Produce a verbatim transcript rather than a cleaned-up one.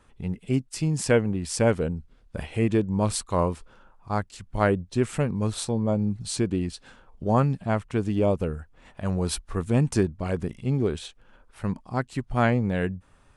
In eighteen seventy-seven, the hated Muskov occupied different Muslim cities one after the other and was prevented by the English from occupying their